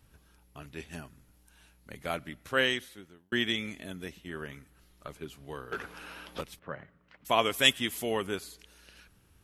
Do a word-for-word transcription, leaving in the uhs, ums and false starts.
unto him. May God be praised through the reading and the hearing of his word. Let's pray. Father, thank you for this